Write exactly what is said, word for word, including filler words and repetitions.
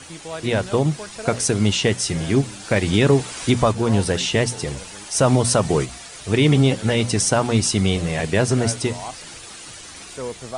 и о том, как совмещать семью, карьеру и погоню за счастьем. Само собой, времени на эти самые семейные обязанности